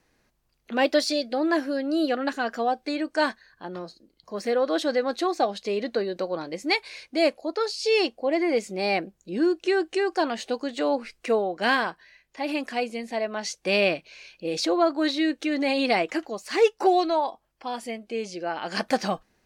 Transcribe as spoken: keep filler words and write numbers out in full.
毎年どんな風に世の中が変わっているか、あの、厚生労働省でも調査をしているというところなんですね。で、今年これでですね、有給休暇の取得状況が大変改善されまして、えー、しょうわごじゅうきゅうねん以来過去最高のパーセンテージが上がったと